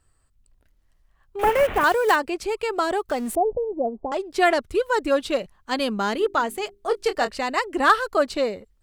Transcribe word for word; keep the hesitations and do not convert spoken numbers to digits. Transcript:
મને સારું લાગે છે કે મારો કન્સલ્ટિંગ વ્યવસાય ઝડપથી વધ્યો છે અને મારી પાસે ઉચ્ચ કક્ષાના ગ્રાહકો છે.